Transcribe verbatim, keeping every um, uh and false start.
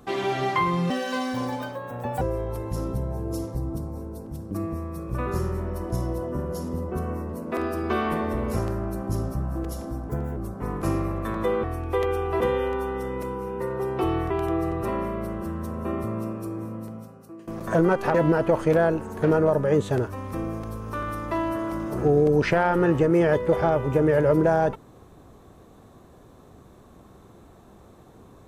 المتحف جمعته خلال ثمانية وأربعين سنة وشامل جميع التحف وجميع العملات.